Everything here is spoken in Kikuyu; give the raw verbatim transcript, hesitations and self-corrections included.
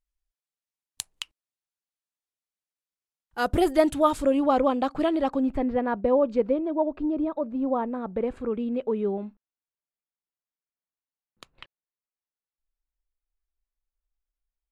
Uh, President wa bũrũri wa Rwanda kwiranira kunyitanira na mbeũ njethi niguo gukinyeria uthii wa na mbere bũrũri-inĩ uyu.